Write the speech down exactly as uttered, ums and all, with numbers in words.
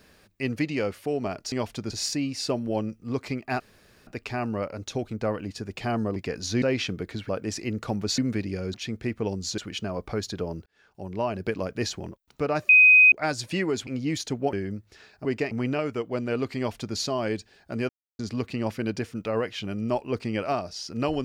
In video format, you often see someone looking at the camera and talking directly to the camera. We get Zoom because like this in conversation videos, watching people on Zoom, which now are posted on online, a bit like this one. But I think as viewers, we're used to watching Zoom, and we get we know that when they're looking off to the side and the other is looking off in a different direction and not looking at us, and no one